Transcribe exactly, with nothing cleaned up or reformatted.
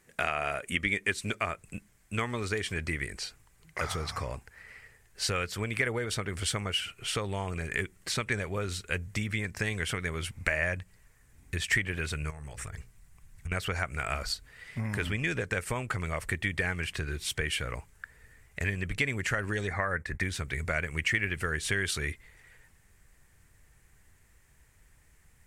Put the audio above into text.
uh, you begin. It's uh, normalization of deviance. That's what it's called. So it's when you get away with something for so much, so long that it, something that was a deviant thing or something that was bad is treated as a normal thing. And that's what happened to us. Because mm. we knew that that foam coming off could do damage to the space shuttle. And in the beginning, we tried really hard to do something about it, and we treated it very seriously.